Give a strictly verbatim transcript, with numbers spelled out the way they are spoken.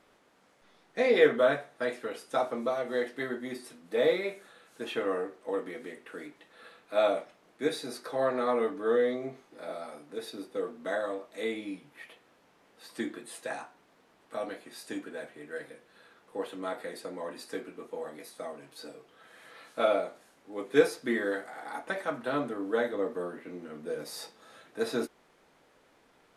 Hey everybody, thanks for stopping by Greg's Beer Reviews today. This sure ought to be a big treat. Uh, this is Coronado Brewing. Uh, this is their barrel aged stupid stout. Probably make you stupid after you drink it. Of course, in my case, I'm already stupid before I get started. So, uh, with this beer, I think I've done the regular version of this. This is